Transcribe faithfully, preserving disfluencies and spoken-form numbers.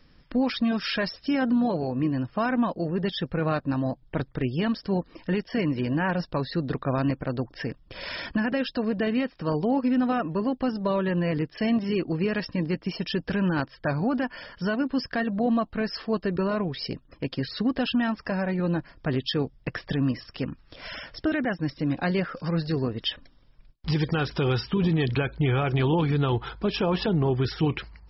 Апошнюю шасці адмоваў Мінінфарма ў выдачы прыватнаму прадпрыемству ліцэнзіі на распаўсюд друкаванай прадукцыі. Нагадаю, што выдавецтва Логвінава было пазбаўленае ліцэнзіі ў верасні две тысячы трынаццатага года за выпуск альбома «Прэс-фота Беларусі», які суд Ашмянскага раёна палічыў экстрэмісцкім. З падрабязнасцямі Олег Груздзіловіч. дзевятнаццатага студзеня для кнігарні Логвінаў пачаўся новы суд.